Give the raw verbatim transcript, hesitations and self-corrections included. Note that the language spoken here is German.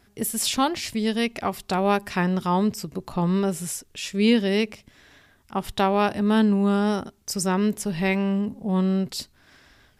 ist es schon schwierig, auf Dauer keinen Raum zu bekommen. Es ist schwierig, auf Dauer immer nur zusammenzuhängen und